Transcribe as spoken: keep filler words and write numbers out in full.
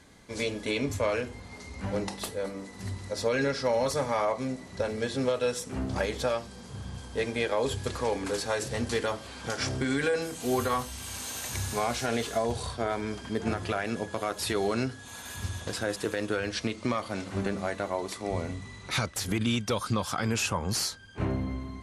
Wie in dem Fall. Und ähm, er soll eine Chance haben, dann müssen wir das Eiter irgendwie rausbekommen. Das heißt entweder per Spülen oder wahrscheinlich auch ähm, mit einer kleinen Operation. Das heißt eventuell einen Schnitt machen und den Eiter rausholen. Hat Willi doch noch eine Chance?